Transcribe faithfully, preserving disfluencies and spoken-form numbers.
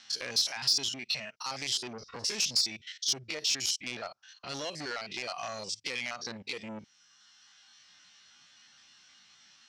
as fast as we can, obviously with proficiency, so get your speed up. I love your idea of getting out there and getting